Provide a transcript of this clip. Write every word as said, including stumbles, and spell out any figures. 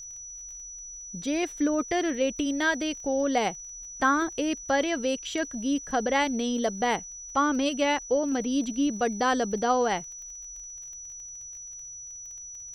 जे floater retina दे कोल ऐ, तां एह् पर्यवेक्षक गी खबरै नेईं लब्भै, भामें गै ओह् मरीज गी बड्डा लभदा होऐ।